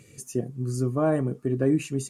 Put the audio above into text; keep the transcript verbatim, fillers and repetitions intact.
вызываемый передающимися